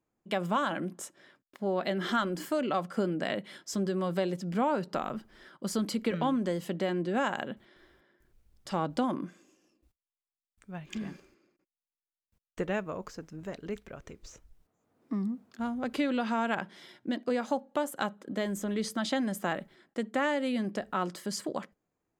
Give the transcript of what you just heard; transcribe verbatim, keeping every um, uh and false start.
varmt på en handfull av kunder som du mår väldigt bra utav och som tycker mm. om dig för den du är. Ta dem. Verkligen. Mm. Det där var också ett väldigt bra tips. Mm. Ja, vad kul att höra. Men, och jag hoppas att den som lyssnar känner så här, det där är ju inte allt för svårt.